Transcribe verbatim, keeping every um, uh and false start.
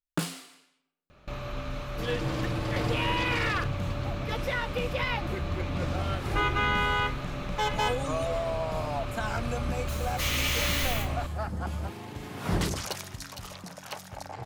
Yeah! Good job, D J! Oh, time to make black people mad.